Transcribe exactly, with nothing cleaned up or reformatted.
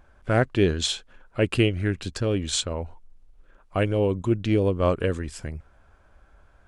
Fact is, I came here to tell you so. I know a good deal about everything.